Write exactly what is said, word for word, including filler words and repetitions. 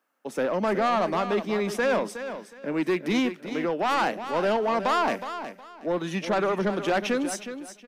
We'll say, oh my God, I'm not making any sales. And we dig deep, and we go, why? Well, they don't want to buy. Well, did you try to overcome objections?